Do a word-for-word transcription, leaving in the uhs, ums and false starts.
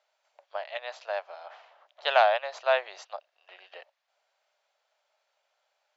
my N S life ah okay lah N S life is not really that